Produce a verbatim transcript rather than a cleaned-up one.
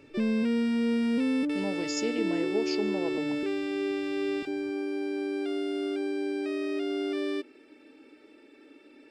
Новые серии моего шумного дома.